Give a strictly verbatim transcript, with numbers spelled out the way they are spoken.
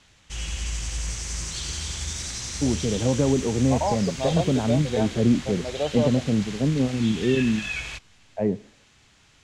قول كده اللي هو جو الاغنيه اه الكامل، كنا فاحنا كنا باند عاملين باند زي فريق كده. في انت المدرسه. مثلا اللي بتغني وانا اللي ايه ال- ايوه.